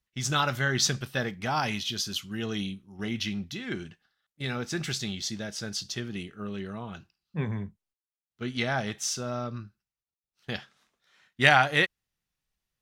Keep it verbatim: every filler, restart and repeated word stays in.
he's not a very sympathetic guy. He's just this really raging dude. You know, it's interesting. You see that sensitivity earlier on. Mm-hmm. But yeah, it's, um, yeah, yeah. It,